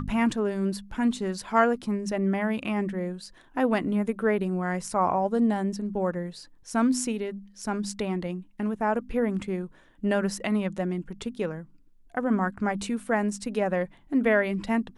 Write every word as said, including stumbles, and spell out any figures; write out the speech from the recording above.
pantaloons, punches, harlequins, and merry andrews, I went near the grating where I saw all the nuns and boarders, some seated, some standing, and without appearing to notice any of them in particular. I remarked my two friends together, and very intent